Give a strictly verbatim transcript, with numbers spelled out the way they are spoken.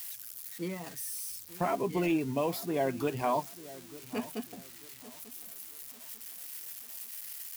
Yes. Probably mostly our good health.